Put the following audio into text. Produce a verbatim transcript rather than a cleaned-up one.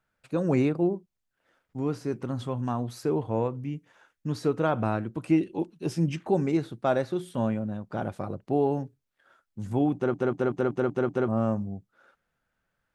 que é um erro você transformar o seu hobby no seu trabalho, porque o- assim, de começo parece o sonho, né? O cara fala, pô, vou tra tra tra tra tra tra tra amo.